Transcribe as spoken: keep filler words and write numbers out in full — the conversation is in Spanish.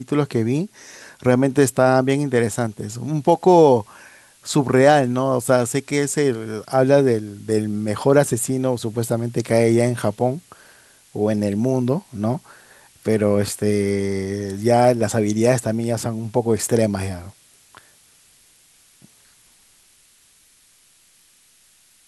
títulos que vi realmente están bien interesantes. Un poco subreal, ¿no? O sea, sé que es el, habla del, del mejor asesino supuestamente que hay allá en Japón o en el mundo, ¿no? Pero este, ya las habilidades también ya son un poco extremas ya.